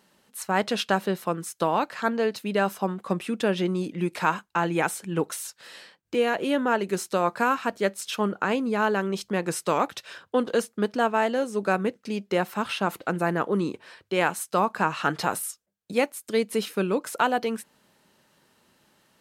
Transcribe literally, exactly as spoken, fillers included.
Zweite Staffel von Stalk handelt wieder vom Computergenie Lucas alias Lux. Der ehemalige Stalker hat jetzt schon ein Jahr lang nicht mehr gestalkt und ist mittlerweile sogar Mitglied der Fachschaft an seiner Uni, der Stalker Hunters. Jetzt dreht sich für Lux allerdings